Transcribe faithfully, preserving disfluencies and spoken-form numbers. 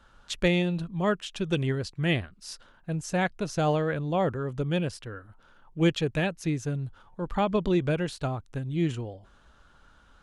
Chband marched to the nearest manse and sacked the cellar and larder of the minister, which at that season were probably better stocked than usual.